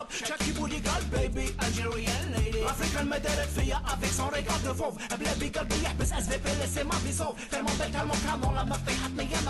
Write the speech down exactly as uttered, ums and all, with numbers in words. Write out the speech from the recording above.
Jackie Booty Girl baby Algerian lady African مدارت فيا avec son regard de fauve بلابي قلبي يحبس اس في بي laissez ma vie sauve tellement belle tellement canon لما طيحتني